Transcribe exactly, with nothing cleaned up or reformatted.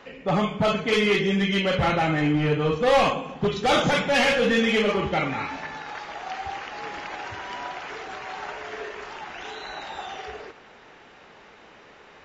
तो हम पद के लिए जिंदगी में पैदा नहीं हुए दोस्तों। कुछ कर सकते हैं तो जिंदगी में कुछ करना है।